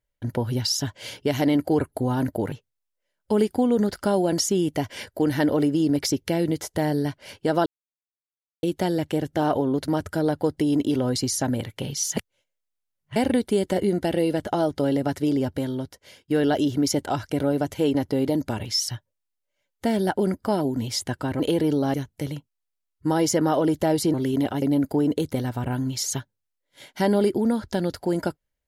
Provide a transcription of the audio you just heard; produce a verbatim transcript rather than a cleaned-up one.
pohjassa ja hänen kurkkuaan kuri. Oli kulunut kauan siitä, kun hän oli viimeksi käynyt täällä ja val- ei tällä kertaa ollut matkalla kotiin iloisissa merkeissä. Härrytietä ympäröivät aaltoilevat viljapellot, joilla ihmiset ahkeroivat heinätöiden parissa. Täällä on kaunista, Karon erillä ajatteli. Maisema oli täysin liineainen kuin Etelävarangissa. Hän oli unohtanut, kuinka